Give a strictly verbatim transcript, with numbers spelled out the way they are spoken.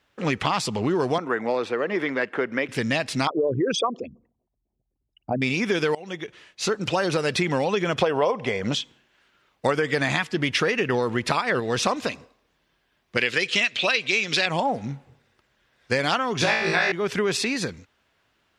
Certainly possible. We were wondering, well, is there anything that could make the Nets not? Well, here's something. I mean, either they're only certain players on that team are only going to play road games, or they're going to have to be traded or retire or something. But if they can't play games at home, then I don't know exactly how you go through a season.